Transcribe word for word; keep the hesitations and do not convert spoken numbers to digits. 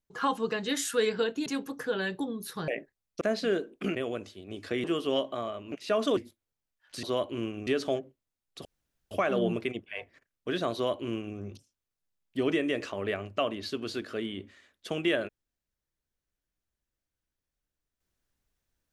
靠谱，感觉水和电就不可能共存。但是没有问题，你可以就是说，呃，销售直接说，嗯，直接冲，坏了我们给你赔。嗯、我就想说，嗯，有点点考量，到底是不是可以充电。